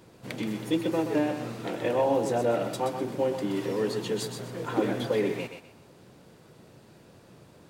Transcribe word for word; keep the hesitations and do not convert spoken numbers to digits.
Do you think about that uh, at all? Is that a talking point to you, or is it just how you play the game?